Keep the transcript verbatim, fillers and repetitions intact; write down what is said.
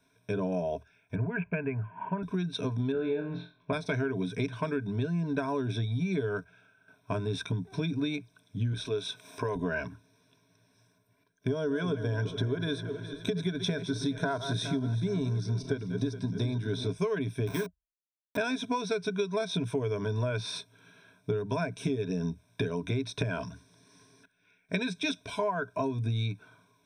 at all. And we're spending hundreds of millions, last I heard it was eight hundred million dollars a year on this completely useless program. The only real advantage to it is kids get a chance to see cops as human beings instead of distant, dangerous authority figures. And I suppose that's a good lesson for them, unless they're a black kid in Daryl Gates Town. And it's just part of the